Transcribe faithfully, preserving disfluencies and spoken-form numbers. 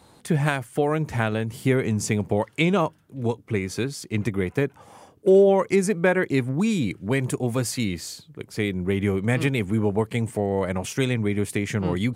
to have foreign talent here in Singapore in our workplaces integrated? Or is it better if we went to overseas, like say in radio? Imagine mm. if we were working for an Australian radio station mm. or U